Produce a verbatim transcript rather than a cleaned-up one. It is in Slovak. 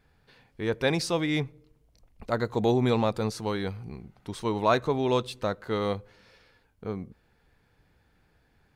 je tenisový. Tak ako Bohumil má ten svoj, tú svoju vlajkovú loď, tak